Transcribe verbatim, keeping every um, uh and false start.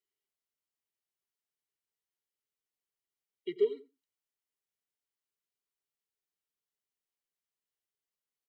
¿Y tú?